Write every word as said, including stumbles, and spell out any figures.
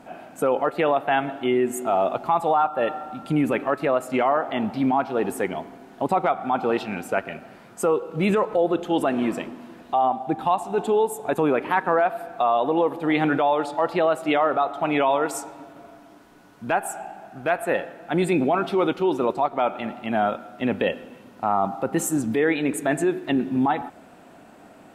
So R T L F M is uh, a console app that you can use like R T L S D R and demodulate a signal. I'll talk about modulation in a second. So these are all the tools I'm using. Um, the cost of the tools, I told you like HackRF, uh, a little over three hundred dollars, R T L S D R about twenty dollars. That's, that's it. I'm using one or two other tools that I'll talk about in, in, a, in a bit. Uh, but this is very inexpensive and my